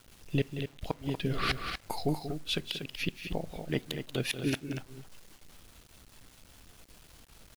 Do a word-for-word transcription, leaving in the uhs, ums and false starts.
les, les premiers deux groupes se qualifient pour les quarts de finale.